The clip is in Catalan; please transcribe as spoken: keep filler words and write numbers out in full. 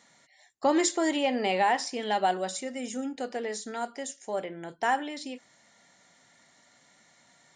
Com es podrien negar si en l'avaluació de juny totes les notes foren notables i excel·lents?